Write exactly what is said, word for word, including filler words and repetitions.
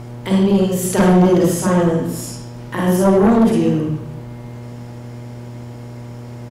and being stunned into silence as a worldview